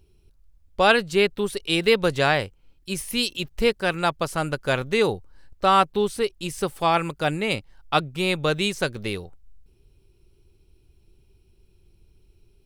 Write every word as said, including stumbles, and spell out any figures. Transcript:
पर जे तुस एह्‌दे बजाए इस्सी इत्थै करना पसंद करदे ओ, तां तुस इस फार्म कन्नै अग्गें बधी सकदे ओ।